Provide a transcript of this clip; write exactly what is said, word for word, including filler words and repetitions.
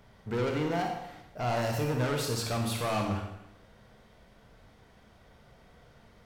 ability in that. Uh, I think the nervousness comes from